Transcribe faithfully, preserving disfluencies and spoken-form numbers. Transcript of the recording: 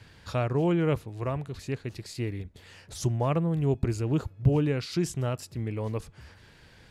хорроров в рамках всех этих серий. Суммарно у него призовых более шестнадцати миллионов